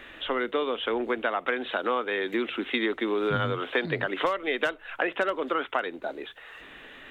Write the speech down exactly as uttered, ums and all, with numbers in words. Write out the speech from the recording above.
sobre todo, según cuenta la prensa, ¿no?, de, de un suicidio que hubo de un adolescente en California y tal, han instalado controles parentales.